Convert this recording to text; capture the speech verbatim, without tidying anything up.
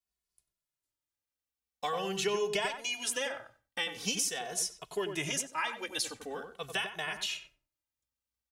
Our own Joe Gagne was there, and he says, according to his eyewitness report of that match,